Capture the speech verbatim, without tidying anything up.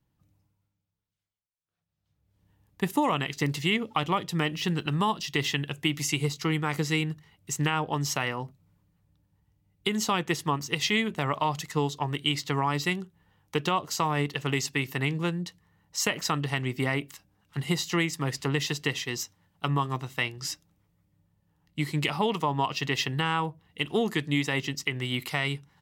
Before our next interview, I'd like to mention that the March edition of B B C History magazine is now on sale. Inside this month's issue, there are articles on the Easter Rising, the dark side of Elizabethan England, sex under Henry the Eighth, and history's most delicious dishes, among other things. You can get hold of our March edition now in all good newsagents in the U K